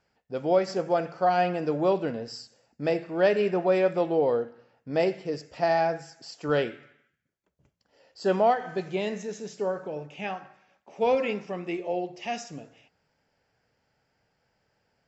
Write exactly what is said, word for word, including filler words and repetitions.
The voice of one crying in the wilderness, make ready the way of the Lord, make his paths straight. So Mark begins this historical account quoting from the Old Testament.